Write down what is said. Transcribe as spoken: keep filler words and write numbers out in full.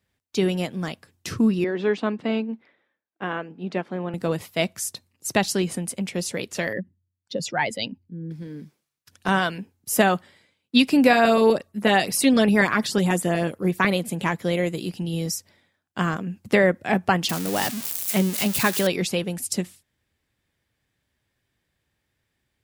doing it in like two years or something, um, you definitely want to go with fixed, especially since interest rates are just rising. Mm-hmm. Um, so you can go, the Student Loan Hero actually has a refinancing calculator that you can use. Um, there are a bunch on the web, and, and calculate your savings to